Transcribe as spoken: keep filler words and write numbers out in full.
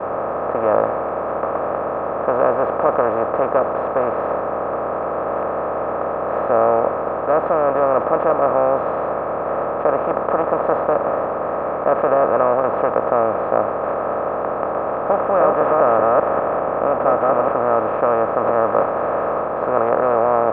together. Because as this puckers, you take up space. So that's what I'm going to do. I'm going to punch out my holes, try to keep it pretty consistent. After that, then I'll insert the tongue. So hopefully I'll just start up. I'm going to talk about it, I'll just show you from here, but it's going to get really long.